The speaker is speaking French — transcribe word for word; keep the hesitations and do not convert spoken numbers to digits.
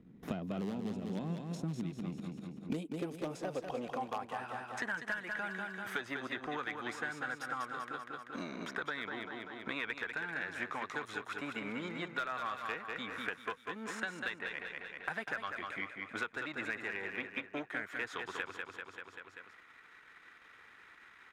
Faire valoir vos avoirs sans vous les prendre. Mais quand vous pensez à votre premier compte bancaire, tu sais, dans le temps à l'école, vous faisiez vos dépôts avec vos scènes dans la petite enveloppe. Hum, c'était bien beau. Mais avec le temps, ce vieux contrat vous a coûté des milliers de dollars en frais, puis vous ne faites pas une scène d'intérêt. Avec la Banque Q, vous obtenez des intérêts élevés et aucun frais sur vos services.